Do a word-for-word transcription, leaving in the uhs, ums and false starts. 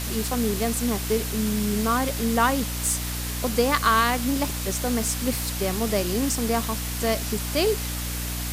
i familien som heter Lunar Light. Og det er den letteste og mest luftige modellen som de har hatt hittil.